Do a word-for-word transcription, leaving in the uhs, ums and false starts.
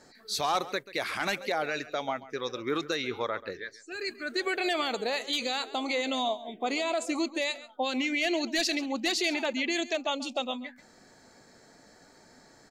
ಸ್ವಾರ್ಥಕ್ಕೆ ಹಣಕ್ಕೆ ಆಡಳಿತ ಮಾಡ್ತಿರೋದ್ರ ವಿರುದ್ಧ ಈ ಹೋರಾಟ ಇದೆ. ಸರಿ, ಪ್ರತಿಭಟನೆ ಮಾಡಿದ್ರೆ ಈಗ ತಮ್ಗೆ ಏನು ಪರಿಹಾರ ಸಿಗುತ್ತೆ? ನೀವು ಏನು ಉದ್ದೇಶ, ನಿಮ್ ಉದ್ದೇಶ ಏನಿದೆ ಅದು ಈಡೇರುತ್ತೆ ಅಂತ ಅನ್ಸುತ್ತಾ ತಮ್ಗೆ?